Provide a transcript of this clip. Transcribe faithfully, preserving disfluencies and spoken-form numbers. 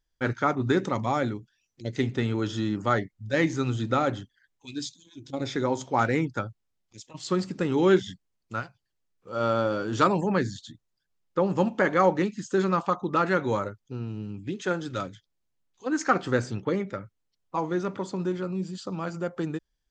mercado de trabalho, para quem tem hoje, vai, dez anos de idade, quando esse cara chegar aos quarenta, as profissões que tem hoje, né, eh, já não vão mais existir. Então, vamos pegar alguém que esteja na faculdade agora, com vinte anos de idade. Quando esse cara tiver cinquenta, talvez a profissão dele já não exista mais, dependendo.